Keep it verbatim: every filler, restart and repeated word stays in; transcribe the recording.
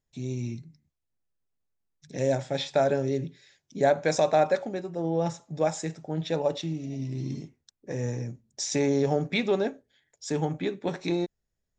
que é, afastaram ele. E a, o pessoal tava até com medo do, do acerto com o Ancelotti é, ser rompido, né? Ser rompido porque